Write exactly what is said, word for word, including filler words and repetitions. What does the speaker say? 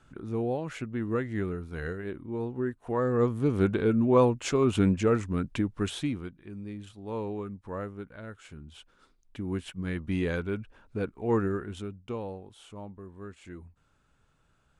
Though all should be regular there, it will require a vivid and well-chosen judgment to perceive it in these low and private actions, to which may be added that order is a dull, somber virtue.